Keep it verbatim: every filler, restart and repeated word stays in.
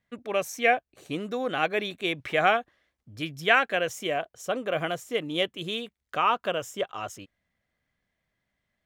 सुल्तान्पुरस्य हिन्दूनागरिकेभ्यः जिज़्याकरस्य सङ्ग्रहणस्य नियतिः काकरस्य आसीत्।